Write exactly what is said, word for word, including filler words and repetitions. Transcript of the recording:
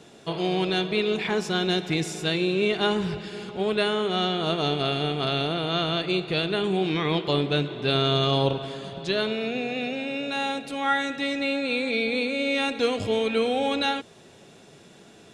بالحسنة السيئة أولئك لهم عقبى الدار جنات عدن يدخلون